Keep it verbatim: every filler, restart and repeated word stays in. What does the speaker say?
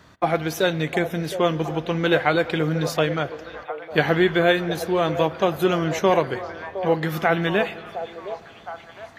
واحد بيسألني كيف النسوان بضبطوا الملح على الأكل وهن صايمات. يا حبيبي هاي النسوان ضابطات زلم مشوربة، وقفت على الملح